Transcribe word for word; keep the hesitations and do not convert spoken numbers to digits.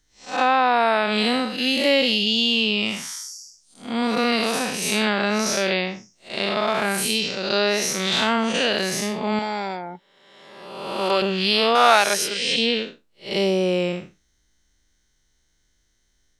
volvió a resurgir eh,